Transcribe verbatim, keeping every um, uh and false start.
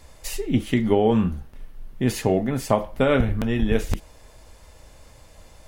Ikke gåen. Jeg så den satt der, men jeg leste